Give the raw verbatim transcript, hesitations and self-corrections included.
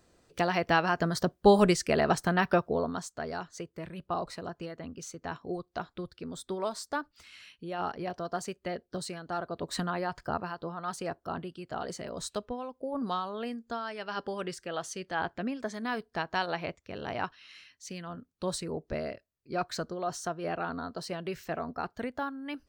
Lähdetään vähän tämmöistä pohdiskelevasta näkökulmasta ja sitten ripauksella tietenkin sitä uutta tutkimustulosta. Ja, ja tota, sitten tosiaan tarkoituksena jatkaa vähän tuohon asiakkaan digitaaliseen ostopolkuun, mallintaa ja vähän pohdiskella sitä, että miltä se näyttää tällä hetkellä. Ja siinä on tosi upea jakso tulossa, vieraana on tosiaan Differon Katri Tanni,